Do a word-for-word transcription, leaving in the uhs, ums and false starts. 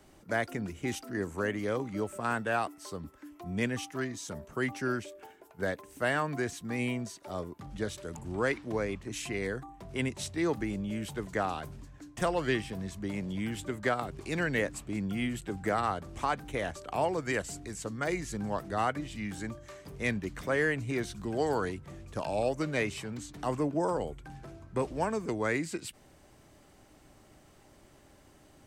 Back in the history of radio, you'll find out some ministries, some preachers that found this means of just a great way to share, and it's still being used of God. Television is being used of God. The internet's being used of God. Podcast, all of this. It's amazing what God is using in declaring His glory to all the nations of the world. But one of the ways it's